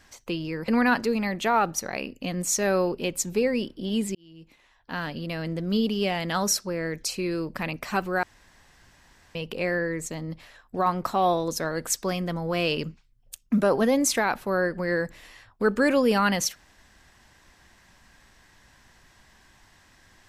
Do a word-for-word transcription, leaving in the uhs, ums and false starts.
the year and we're not doing our jobs right. And so it's very easy, uh, you know, in the media and elsewhere to kind of cover up, make errors and wrong calls or explain them away. But within Stratfor, we're we're brutally honest.